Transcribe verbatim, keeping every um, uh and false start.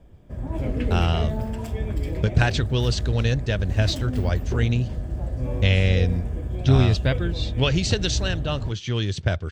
Um, but Patrick Willis going in, Devin Hester, Dwight Freeney, and Julius uh, Peppers. Well, he said the slam dunk was Julius Peppers.